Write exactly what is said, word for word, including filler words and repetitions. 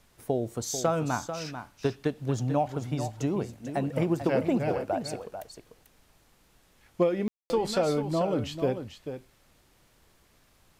fall for so much that, that was not of his doing, and he was the whipping boy, basically. Well, you must also acknowledge that